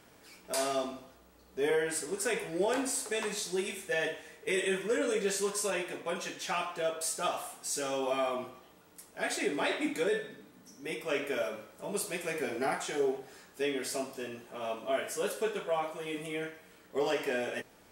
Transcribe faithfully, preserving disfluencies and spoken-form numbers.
Um, there's, it looks like one spinach leaf that, it, it literally just looks like a bunch of chopped up stuff. So, um, actually it might be good, make like a, almost make like a nacho thing or something. Um, Alright, so let's put the broccoli in here, or like a,